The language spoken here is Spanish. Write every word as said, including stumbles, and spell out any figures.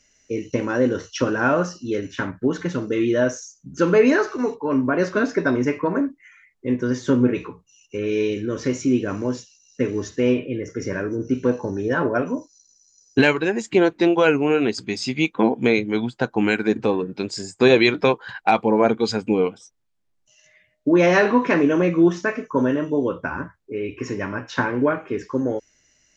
el tema de los cholados y el champús, que son bebidas, son bebidas como con varias cosas que también se comen, entonces son muy ricos. Eh, no sé si, digamos, te guste en especial algún tipo de comida o algo. La verdad es que no tengo alguno en específico, me, me gusta comer de todo, entonces estoy abierto a probar cosas nuevas. Uy, hay algo que a mí no me gusta que comen en Bogotá, eh, que se llama changua, que es como